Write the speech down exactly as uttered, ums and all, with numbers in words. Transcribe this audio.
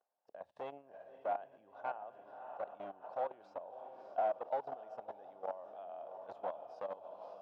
a thing that you have, that you call yourself, uh, but ultimately something that you are uh, as well. So.